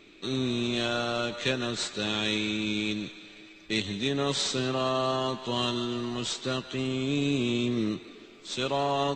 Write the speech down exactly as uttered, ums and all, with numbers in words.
إياك نستعين اهدنا الصراط المستقيم صراط